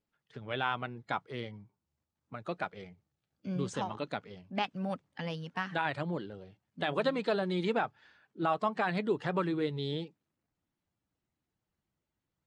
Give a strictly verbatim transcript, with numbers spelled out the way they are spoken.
ถึงเวลามันกลับเองมันก็กลับเองดูเสร็จมันก็กลับเองแบตหมดอะไรอย่างงี้ป่ะได้ทั้งหมดเลยแต่มันก็จะมีกรณีที่แบบเราต้องการให้ดูดแค่บริเวณนี้